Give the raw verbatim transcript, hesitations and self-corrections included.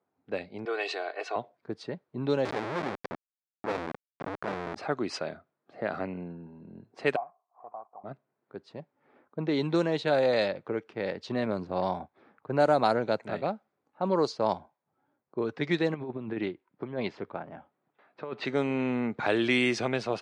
네, 인도네시아에서. 그치? 인도네시아에 네, 잠깐 살고 있어요. 한 세 달 동안. 그치? 근데 인도네시아에 그렇게 지내면서 그 나라 말을 갖다가 네. 함으로써 그 득유되는 부분들이 분명히 있을 거 아니야. 저 지금 발리 섬에서